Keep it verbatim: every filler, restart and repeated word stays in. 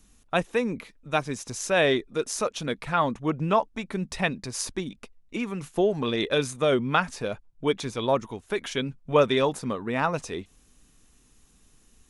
I think, that is to say, that such an account would not be content to speak, even formally, as though matter, which is a logical fiction, were the ultimate reality.